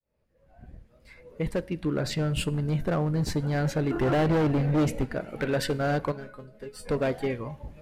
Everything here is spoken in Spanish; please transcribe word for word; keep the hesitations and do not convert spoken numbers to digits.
Esta titulación suministra una enseñanza literaria y lingüística relacionada con el contexto gallego.